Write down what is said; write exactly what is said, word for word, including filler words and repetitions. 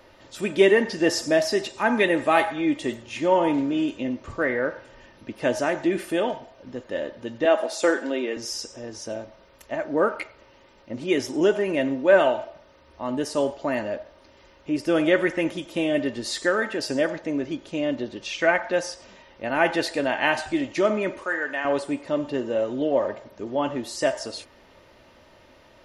As we get into this message, I'm going to invite you to join me in prayer, because I do feel that the, the devil certainly is, is uh, at work, and he is living and well on this old planet. He's doing everything he can to discourage us and everything that he can to distract us. And I'm just going to ask you to join me in prayer now as we come to the Lord, the one who sets us.